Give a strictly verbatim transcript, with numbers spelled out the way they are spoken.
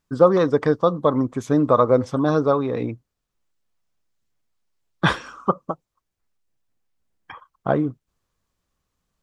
زاوية إذا كانت أكبر من تسعين درجة نسميها زاوية إيه؟ أيوه.